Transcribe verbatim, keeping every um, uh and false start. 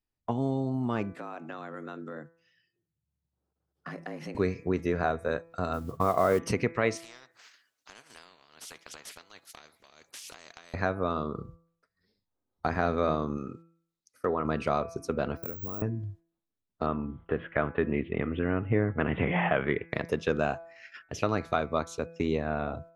Oh my god, now I remember. I, I think we, we do have it. Um, our, our ticket price. I don't know, honestly, because I spent like five bucks. I, I have, um, I have, um, for one of my jobs, it's a benefit of mine, um, discounted museums around here, and I take heavy advantage of that. I spent like five bucks at the, uh,